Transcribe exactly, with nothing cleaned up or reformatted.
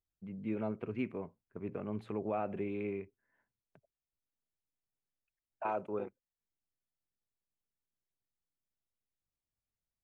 di, di un altro tipo, capito? Non solo quadri, statue.